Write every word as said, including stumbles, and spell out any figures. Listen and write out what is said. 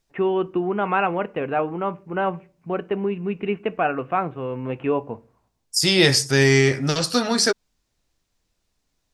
Chu tuvo una mala muerte, ¿verdad? Una, una muerte muy, muy triste para los fans, ¿o me equivoco? Sí, este, no estoy muy seguro